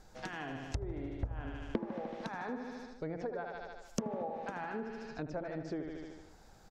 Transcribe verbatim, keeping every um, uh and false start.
and three, and four, and. So we're going to take that four, and, and turn it into